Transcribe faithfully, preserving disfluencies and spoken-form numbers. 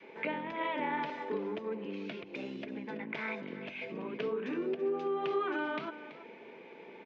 空っぽにして夢の中に戻る